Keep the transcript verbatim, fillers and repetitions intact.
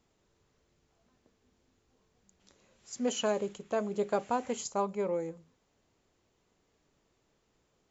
смешарики там где копатыч стал героем